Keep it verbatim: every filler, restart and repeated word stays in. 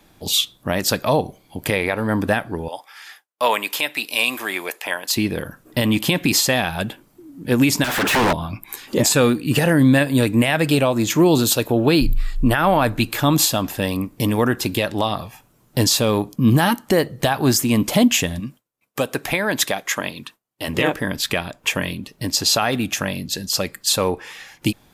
right? It's like, oh, okay, I got to remember that rule. Oh, and you can't be angry with parents either. And you can't be sad, at least not for too long. Yeah. And so you got to remember, you know, like navigate all these rules. It's like, well, wait, now I've become something in order to get love. And so not that that was the intention, but the parents got trained and their yep. parents got trained and society trains. And it's like, so the